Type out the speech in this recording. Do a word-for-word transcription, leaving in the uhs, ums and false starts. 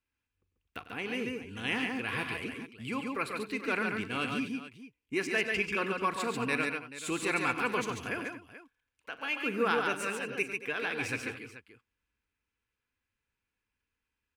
तपाईले नयाँ ग्राहकलाई यो प्रस्तुतिकरण दिन अघि यसलाई ठीक गर्नुपर्छ भनेर सोचेर मात्र बस्नुभयो? तपाईको यो आदतसँग दिक्क लागिसक्यो।